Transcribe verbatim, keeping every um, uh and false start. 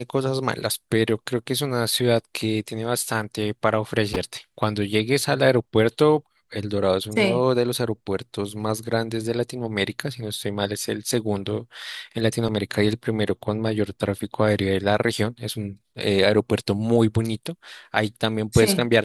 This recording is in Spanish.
cosas malas, pero creo que es una ciudad que tiene bastante para ofrecerte. Cuando llegues al aeropuerto, El Dorado es Sí, uno de los aeropuertos más grandes de Latinoamérica, si no estoy mal, es el segundo en Latinoamérica y el primero con mayor tráfico aéreo de la región. Es un eh, aeropuerto muy bonito. Ahí también puedes sí. cambiar